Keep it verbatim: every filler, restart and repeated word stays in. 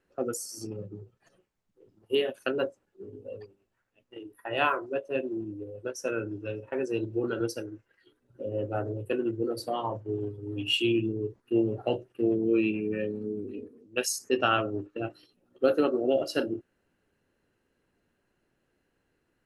آه، بس يعني هي خلت الحياة عامة، مثلا زي حاجة زي البونة مثلا. آه، بعد ما كان البونة صعب ويشيل ويحط والناس تتعب وبتاع، دلوقتي بقى الموضوع أسهل.